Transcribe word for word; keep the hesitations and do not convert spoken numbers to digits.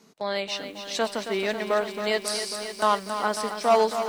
explanation. Just as the universe needs none as it travels